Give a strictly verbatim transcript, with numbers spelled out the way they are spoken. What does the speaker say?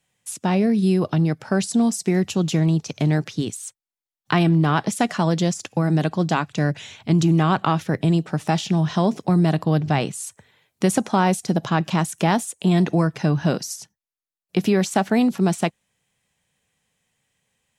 inspire you on your personal spiritual journey to inner peace. I am not a psychologist or a medical doctor and do not offer any professional health or medical advice. This applies to the podcast guests and or co-hosts. If you are suffering from a psych